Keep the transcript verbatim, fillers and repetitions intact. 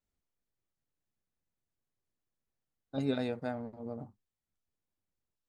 ايوه ايوه فاهم الموضوع ده.